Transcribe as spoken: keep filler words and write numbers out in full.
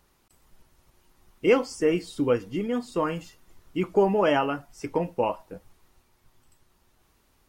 Eu sei suas dimensões e como ela se comporta.